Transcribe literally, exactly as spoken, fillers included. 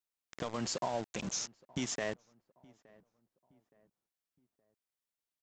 governs all things, he said.